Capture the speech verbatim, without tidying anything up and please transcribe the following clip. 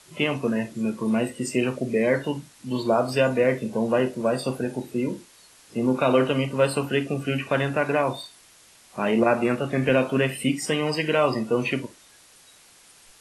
tempo, né? Por mais que seja coberto, dos lados é aberto, então vai, tu vai sofrer com frio. E no calor também tu vai sofrer com frio de quarenta graus. Aí lá dentro a temperatura é fixa em onze graus, então tipo,